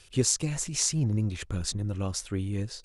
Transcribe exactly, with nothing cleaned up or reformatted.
You've scarcely seen an English person in the last three years.